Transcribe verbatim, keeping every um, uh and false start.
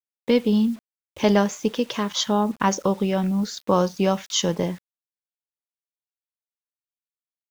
ببین، پلاستیک کفش‌هام از اقیانوس بازیافت شده.